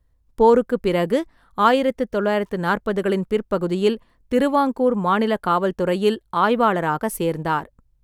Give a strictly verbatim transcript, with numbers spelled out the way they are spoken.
போருக்குப் பிறகு, ஆயிரத்து தொள்ளாயிரத்து நாற்பதுகளின் பிற்பகுதியில் திருவாங்கூர் மாநில காவல்துறையில் ஆய்வாளராக சேர்ந்தார்.